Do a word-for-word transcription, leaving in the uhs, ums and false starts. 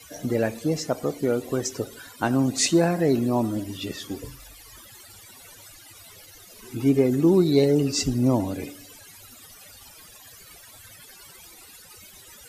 della Chiesa proprio è questo, annunziare il nome di Gesù. Dire Lui è il Signore.